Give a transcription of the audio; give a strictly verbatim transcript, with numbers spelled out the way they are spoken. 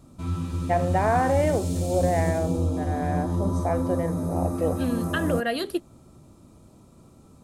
andare oppure è un, eh, un salto nel vuoto? Mm, allora, io ti